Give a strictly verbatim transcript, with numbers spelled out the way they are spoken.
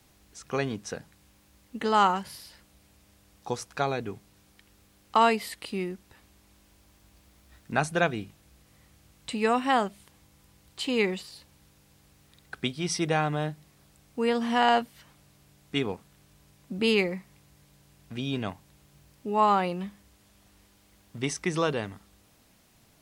Sklenice. Glass. Kostka ledu. Ice cube. Na zdraví. To your health. Cheers. K pití si dáme. We'll have. Pivo. Beer. Víno. Wine. Whisky s ledem.